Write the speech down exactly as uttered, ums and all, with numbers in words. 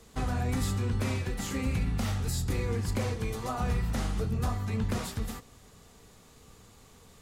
I used to be the tree, the spirits gave me life, but nothing comes for